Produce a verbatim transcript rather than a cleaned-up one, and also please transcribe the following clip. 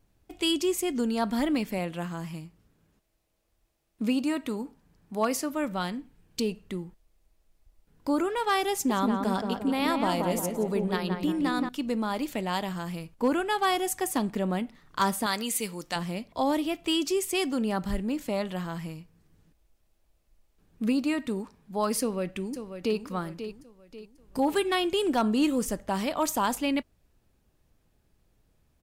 तेजी से दुनिया भर में फैल रहा है। Video to, voice over one, take to. Corona virus नाम का एक नया वायरस कोविड नाइन्टीन नाम की बीमारी फैला रहा है। कोरोना वायरस का संक्रमण आसानी से होता है और यह तेजी से दुनिया भर में फैल रहा है। Video to, voice over to, take one. Covid nineteen गंभीर हो सकता है और सांस लेने